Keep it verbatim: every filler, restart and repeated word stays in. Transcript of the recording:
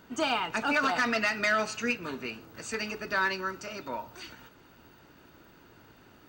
Dance. I feel okay. like I'm in that Meryl Streep movie, sitting at the dining room table.